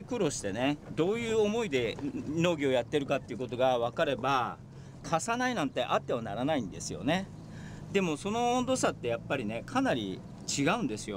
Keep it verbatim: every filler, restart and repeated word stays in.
苦労してね、どういう思いで農業をやってるかっていうことが分かれば貸さないなんてあってはならないんですよね。でもその温度差ってやっぱりねかなり違うんですよ。